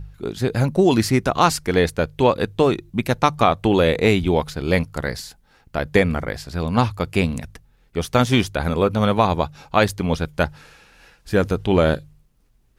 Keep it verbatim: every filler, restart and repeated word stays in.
se, hän kuuli siitä askeleesta, että, tuo, että toi, mikä takaa tulee, ei juokse lenkkareissa tai tennareissa. Siellä on nahkakengät. Jostain syystä hänellä oli tämmöinen vahva aistimus, että sieltä tulee